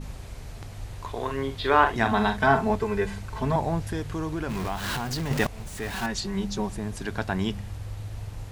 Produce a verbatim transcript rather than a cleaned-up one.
こんにちは、山中もとむです。この音声プログラムは初めて音声配信に挑戦する方に